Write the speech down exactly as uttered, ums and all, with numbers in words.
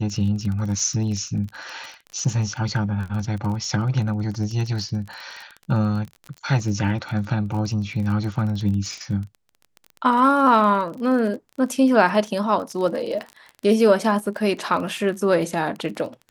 也剪一剪或者撕一撕，撕成小小的，然后再包。小一点的我就直接就是，呃，筷子夹一团饭包进去，然后就放在嘴里吃。啊，那那听起来还挺好做的耶，也许我下次可以尝试做一下这种。